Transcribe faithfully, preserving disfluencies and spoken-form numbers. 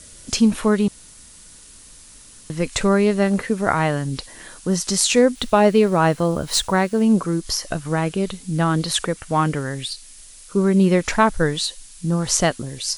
eighteen forty, the Victoria Vancouver Island was disturbed by the arrival of scraggling groups of ragged, nondescript wanderers, who were neither trappers nor settlers.